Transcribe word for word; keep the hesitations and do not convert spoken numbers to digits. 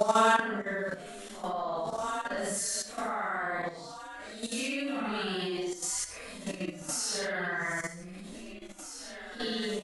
wonderful, the stars, you means concern.